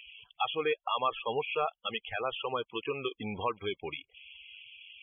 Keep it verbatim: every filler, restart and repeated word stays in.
আসলে আমার সমস্যা, আমি খেলার সময় প্রচন্ড ইনভলভড হয়ে পড়ি।